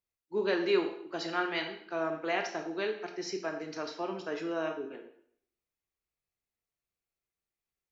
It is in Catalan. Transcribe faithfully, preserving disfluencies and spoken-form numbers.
Google diu, ocasionalment, que empleats de Google participen dins els fòrums d'ajuda de Google.